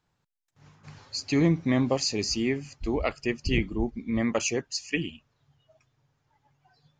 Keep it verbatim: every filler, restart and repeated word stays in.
Student members receive two activity group memberships free.